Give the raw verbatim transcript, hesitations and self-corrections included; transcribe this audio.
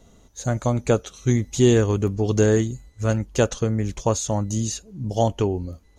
cinquante-quatre rue Pierre de Bourdeille, vingt-quatre mille trois cent dix Brantôme